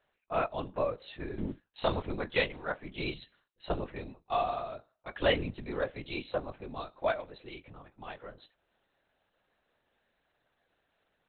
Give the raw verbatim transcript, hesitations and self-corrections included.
uh, on boats, who some of whom are genuine refugees, some of whom are, are claiming to be refugees, some of whom are quite obviously economic migrants.